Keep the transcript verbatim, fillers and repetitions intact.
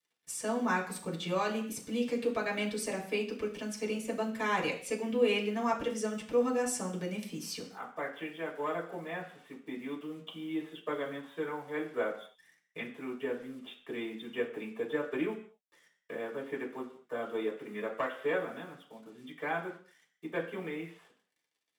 São Marcos Cordioli explica que o pagamento será feito por transferência bancária. Segundo ele, não há previsão de prorrogação do benefício. A partir de agora começa-se o período em que esses pagamentos serão realizados. Entre o dia vinte e três e o dia trinta de abril, é, vai ser depositado aí a primeira parcela, né, nas contas indicadas, e daqui a um mês